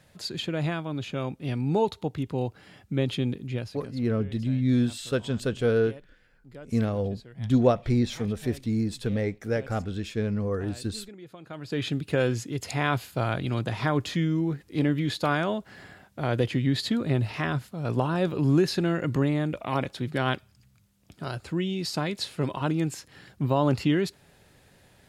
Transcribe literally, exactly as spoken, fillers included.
should I have on the show? And multiple people mentioned Jessica. Well, you know, did you use such and such a, you know, doo-wop piece from the fifties to make that composition, or is this? This is going to be a fun conversation because it's half, uh, you know, the how-to interview style uh, that you're used to, and half uh, live listener brand audits. We've got uh, three sites from audience volunteers.